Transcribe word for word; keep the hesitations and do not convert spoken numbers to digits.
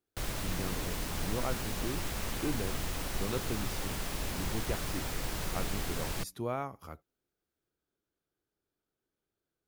Ils viendront nous raconter eux-mêmes dans notre émission Les Beaux Quartiers, raconter leurs histoires, raconter